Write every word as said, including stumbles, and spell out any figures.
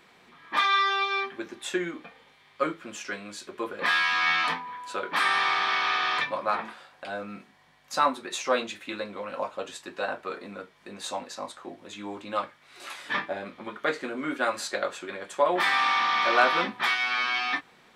with the two open strings above it, so like that. Um, sounds a bit strange if you linger on it like I just did there, but in the in the song it sounds cool, as you already know. Um, and we're basically going to move down the scale, so we're going to go twelve, eleven,